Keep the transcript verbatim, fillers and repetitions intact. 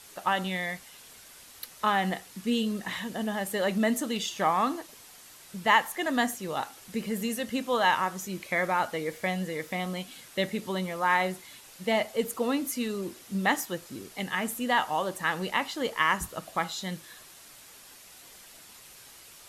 on your, on being, I don't know how to say it, like mentally strong, that's going to mess you up, because these are people that obviously you care about. They're your friends, they're your family, they're people in your lives that it's going to mess with you. And I see that all the time. We actually asked a question